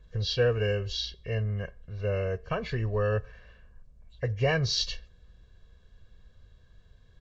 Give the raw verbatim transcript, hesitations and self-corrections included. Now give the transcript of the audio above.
conservatives in the country were against